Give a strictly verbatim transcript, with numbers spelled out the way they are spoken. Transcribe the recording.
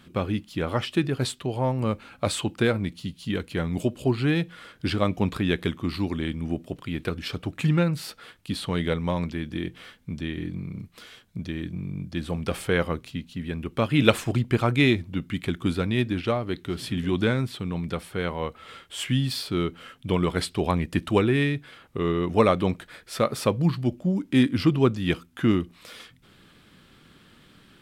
Paris qui a racheté des restaurants à Sauternes et qui, qui, a, qui a un gros projet. J'ai rencontré il y a quelques jours les nouveaux propriétaires du château Clemens, qui sont également des, des, des, des, des hommes d'affaires qui, qui viennent de Paris. La Fourie-Péraguet, depuis quelques années déjà, avec Silvio Dens, un homme d'affaires suisse, dont le restaurant est étoilé. Euh, voilà, donc ça, ça bouge beaucoup. Et je dois dire que